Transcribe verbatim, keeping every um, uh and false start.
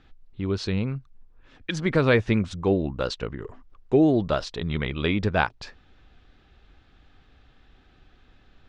he was saying. "It's because I thinks gold dust of you. Gold dust, and you may lay to that."